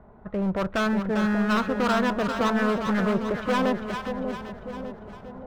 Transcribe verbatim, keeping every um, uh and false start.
A to je important, naše to ráda personálne nevoj speciále.